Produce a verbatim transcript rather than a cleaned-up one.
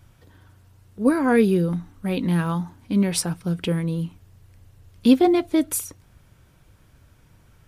Where are you right now in your self-love journey? Even if it's